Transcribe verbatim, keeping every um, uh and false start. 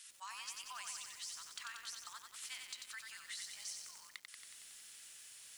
Why is the oyster sometimes unfit for use as food?